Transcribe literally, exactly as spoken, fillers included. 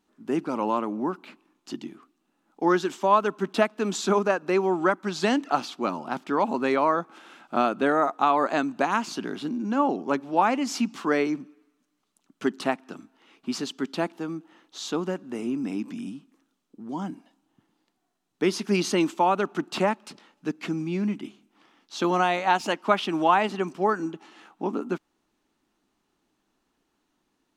they've got a lot of work to do? Or is it, Father, protect them so that they will represent us well? After all, they are, uh, they're our ambassadors. And no, like, why does he pray, protect them? He says, protect them so that they may be one. Basically, he's saying, Father, protect the community. So when I ask that question, why is it important? Well, the, the